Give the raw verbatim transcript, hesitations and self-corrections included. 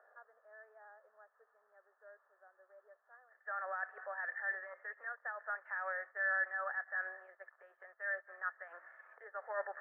have an area in West Virginia reserved for them, the Radio Silent Zone. A lot of people haven't heard of it. There's no cell phone towers. There are no F M music stations. There is nothing. It is a horrible